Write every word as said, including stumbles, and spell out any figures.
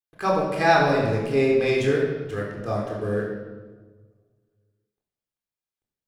A couple cattle into the cave, Major, directed Doctor Bird.